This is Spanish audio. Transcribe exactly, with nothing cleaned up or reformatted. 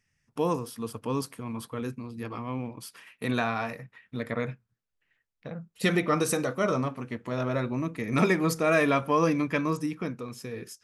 apodos, los apodos con los cuales nos llamábamos en la, en la carrera. Claro. Siempre y cuando estén de acuerdo, ¿no? Porque puede haber alguno que no le gustara el apodo y nunca nos dijo, entonces